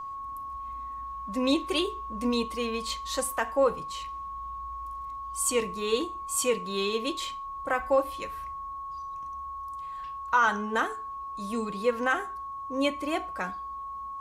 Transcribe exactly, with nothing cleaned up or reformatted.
Дмитрий Дмитриевич Шостакович, Сергей Сергеевич Прокофьев, Анна Юрьевна Нетребко,